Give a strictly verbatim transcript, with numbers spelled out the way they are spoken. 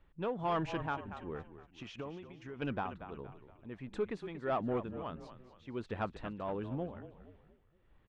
No harm should happen to her. She should only be driven about a little, and if he took his finger out more than once, she was to have ten dollars more.